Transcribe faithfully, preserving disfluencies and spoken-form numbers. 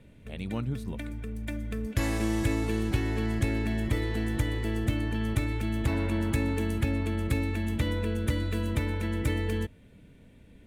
anyone who's looking.